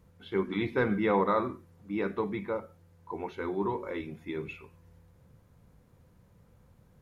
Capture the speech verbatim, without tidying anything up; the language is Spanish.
Se utiliza en vía oral, vía tópica, como seguro e incienso.